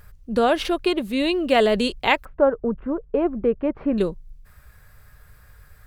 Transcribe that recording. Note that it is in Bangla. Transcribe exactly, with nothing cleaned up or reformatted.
দর্শকের ভিউয়িং গ্যালারি এক স্তর উঁচু এফ ডেকে ছিল।